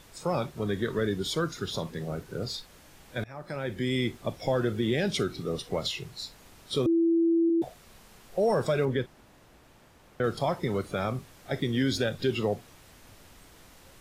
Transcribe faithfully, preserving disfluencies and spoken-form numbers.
front when they get ready to search for something like this? And how can I be a part of the answer to those questions? So, or if I don't get there talking with them, I can use that digital